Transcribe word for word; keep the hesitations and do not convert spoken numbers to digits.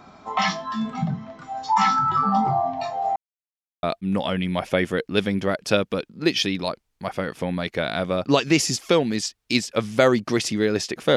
Uh, not only my favourite living director, but literally like my favourite filmmaker ever. Like this is film is is a very gritty, realistic film.